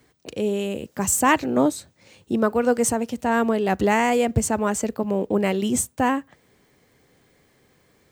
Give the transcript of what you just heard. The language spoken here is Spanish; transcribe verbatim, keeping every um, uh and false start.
eh, casarnos. Y me acuerdo que esa vez que estábamos en la playa empezamos a hacer como una lista